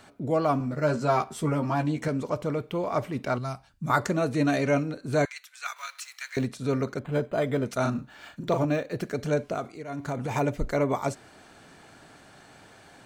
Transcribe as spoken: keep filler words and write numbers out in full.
ጎላም ረዛ ሱሌማኒ ከም ዝቀተለቶ አፍሊጣላ ማዕከና ዜና ኢራን ዛጊት ብዛዕባቲ ተገሊጽ ዘሎ ቅትለት አይገለጻን እንተኾነ እቲ ቅትለት ኣብ ኢራን ካብ ዝሓለፈ ቀረበ